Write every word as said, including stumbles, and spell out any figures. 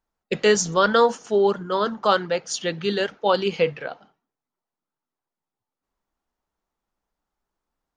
It is one of four non-convex regular polyhedra.